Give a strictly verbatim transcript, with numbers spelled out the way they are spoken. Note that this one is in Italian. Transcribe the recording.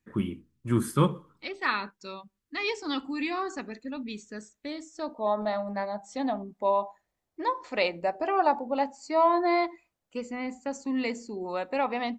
qui, giusto? Esatto. No, io sono curiosa perché l'ho vista spesso come una nazione un po' non fredda, però la popolazione che se ne sta sulle sue, però ovviamente